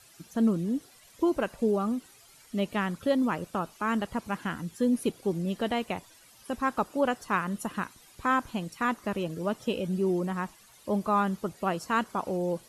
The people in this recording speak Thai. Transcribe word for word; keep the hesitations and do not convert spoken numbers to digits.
สนุนผู้ประท้วงในการเคลื่อนไหวต่อต้านรัฐประหารซึ่งสิบกลุ่มนี้ก็ได้แก่สภากอบกู้รัฐฉานสหภาพแห่งชาติกะเหรี่ยงหรือว่า เค เอ็น ยู นะคะองค์กรปลดปล่อยชาติปาโอ